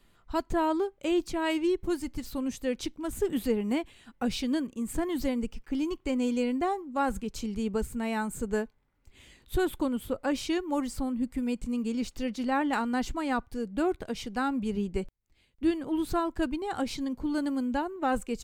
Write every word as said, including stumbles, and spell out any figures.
Hatalı H I V pozitif sonuçları çıkması üzerine aşının insan üzerindeki klinik deneylerinden vazgeçildiği basına yansıdı. Söz konusu aşı Morrison hükümetinin geliştiricilerle anlaşma yaptığı dört aşıdan biriydi. Dün ulusal kabine aşının kullanımından vazgeçti.